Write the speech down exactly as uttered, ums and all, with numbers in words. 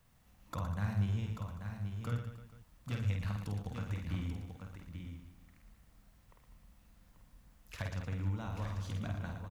ก่อนหน้านี้ก่อนหน้านี้ก็ยังเห็นทำตัวปกติดีปกติดีใครจะไปรู้ล่ะว่าเขียนแบบนั้น